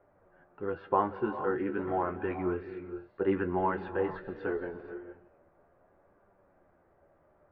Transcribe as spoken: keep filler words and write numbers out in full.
The responses are even more ambiguous, but even more space-conserving.